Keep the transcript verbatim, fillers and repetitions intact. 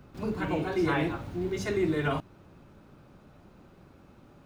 มึงพันของกะหรี่นี่ไม่ใช่ลินเลยเนาะ